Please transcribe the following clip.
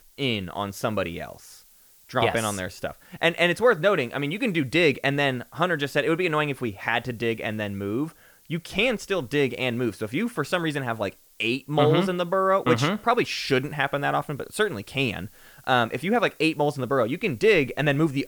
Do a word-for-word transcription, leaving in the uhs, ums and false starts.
in on somebody else. Drop yes. in on their stuff. And and it's worth noting, I mean, you can do dig, and then Hunter just said it would be annoying if we had to dig and then move. You can still dig and move. So if you, for some reason, have like eight moles mm-hmm. in the burrow, which mm-hmm. probably shouldn't happen that often, but certainly can. Um, if you have like eight moles in the burrow, you can dig and then move the